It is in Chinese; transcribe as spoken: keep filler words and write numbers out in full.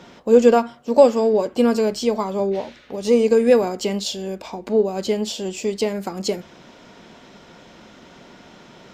我就觉得，如果说我定了这个计划，说我我这一个月我要坚持跑步，我要坚持去健身房减